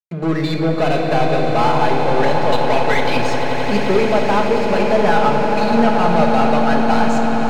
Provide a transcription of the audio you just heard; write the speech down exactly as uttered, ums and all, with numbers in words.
Libo-libong karagdagang bahay o rental properties. Ito'y matapos maitala ang pinakamababang antas